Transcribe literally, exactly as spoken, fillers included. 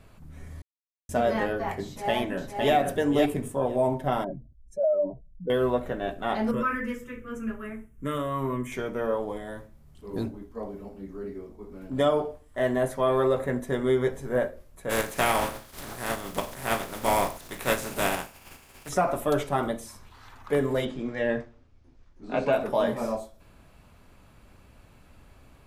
inside that, their that container. Shed, shed. Yeah, it's been leaking for a long time. So they're looking at not. And the put, water district wasn't aware? No, I'm sure they're aware. So we probably don't need radio equipment. Nope, and that's why we're looking to move it to that to the tower and have it, have it in the box because of that. It's not the first time it's been leaking there at that place.